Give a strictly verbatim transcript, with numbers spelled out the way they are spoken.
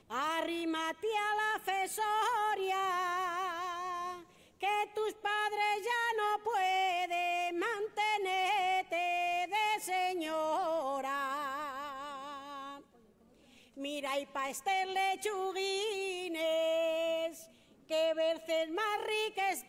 Arrímate a la fesoria, que tus padres ya no pueden mantenerte de señora. Mira y pa' este lechuguines, que veces más ricas